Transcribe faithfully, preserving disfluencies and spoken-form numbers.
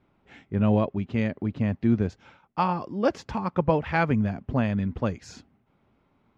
you know what, we can't we can't do this. Uh, let's talk about having that plan in place.